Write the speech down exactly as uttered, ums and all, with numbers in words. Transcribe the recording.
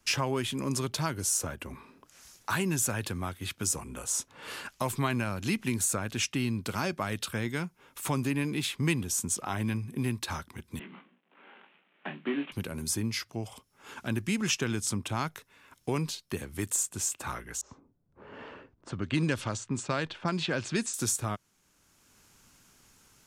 schaue ich in unsere Tageszeitung. Eine Seite mag ich besonders. Auf meiner Lieblingsseite stehen drei Beiträge, von denen ich mindestens einen in den Tag mitnehme. Ein Bild mit einem Sinnspruch, eine Bibelstelle zum Tag und der Witz des Tages. Zu Beginn der Fastenzeit fand ich als Witz des Tages